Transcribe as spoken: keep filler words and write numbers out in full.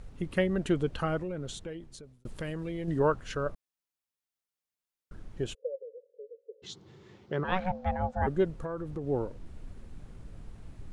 He came into the title and estates of the family in Yorkshire. His father was a priest, and I had been over a good part of the world.